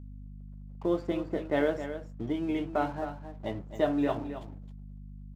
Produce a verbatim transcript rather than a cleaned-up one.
Koh Seng Kiat Terence, Linn In Hua and Sam Leong.